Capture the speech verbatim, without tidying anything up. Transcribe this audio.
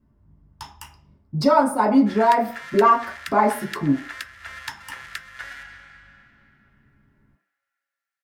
John sabi drive black bicycle.